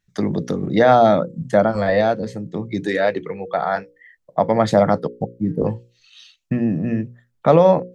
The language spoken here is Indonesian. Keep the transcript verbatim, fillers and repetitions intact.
Betul betul. Ya jarang lah ya tersentuh gitu ya di permukaan apa masyarakat umum gitu. Mhm. Kalau